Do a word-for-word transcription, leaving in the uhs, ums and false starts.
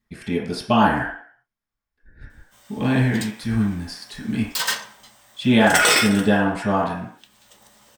Safety of the spire. Why are you doing this to me? She asked in a downtrodden,